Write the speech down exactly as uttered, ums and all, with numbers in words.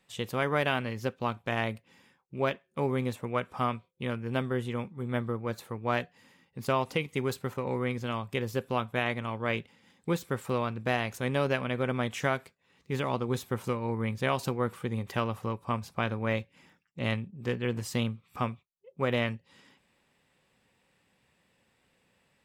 shit. So I write on a Ziploc bag what O-ring is for what pump, you know, the numbers, you don't remember what's for what. And so I'll take the WhisperFlow O-rings and I'll get a Ziploc bag and I'll write WhisperFlow on the bag. So I know that when I go to my truck, these are all the WhisperFlow O-rings. They also work for the IntelliFlow pumps, by the way, and they're the same pump wet end.